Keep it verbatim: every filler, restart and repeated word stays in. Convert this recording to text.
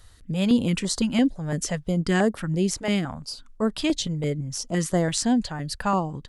Many interesting implements have been dug from these mounds, or kitchen middens as they are sometimes called.